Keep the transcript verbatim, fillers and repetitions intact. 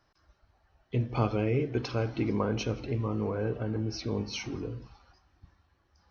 In Paray betreibt die Gemeinschaft Emmanuel eine Missionsschule.